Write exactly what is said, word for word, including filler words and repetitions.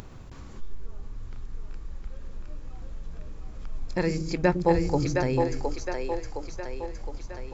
ради тебя полком стоит.